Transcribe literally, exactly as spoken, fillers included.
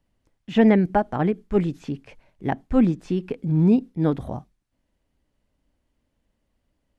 Je n'aime pas parler politique. La politique nie nos droits.